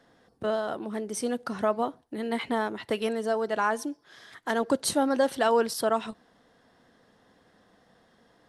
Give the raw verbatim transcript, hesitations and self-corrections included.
مهندسين الكهرباء لان احنا محتاجين نزود العزم. انا ما كنتش فاهمه ده في الاول الصراحه.